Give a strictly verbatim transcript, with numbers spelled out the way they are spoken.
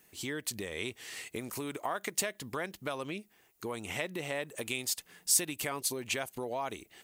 Here today include architect Brent Bellamy going head-to-head against City Councillor Jeff Brawadi.